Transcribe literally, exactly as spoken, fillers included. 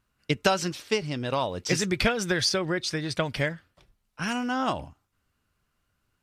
It doesn't fit him at all. It's just, is it because they're so rich they just don't care? I don't know.